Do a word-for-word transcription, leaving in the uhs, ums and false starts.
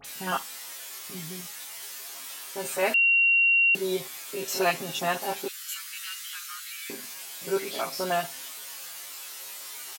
Ja. Mhm. Perfekt. Die jetzt vielleicht eine schmerzhafte, wirklich auch so eine